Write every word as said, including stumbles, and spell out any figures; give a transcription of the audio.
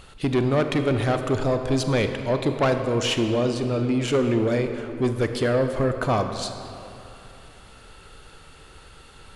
He did not even have to help his mate, occupied though she was in a leisurely way with the care of her cubs.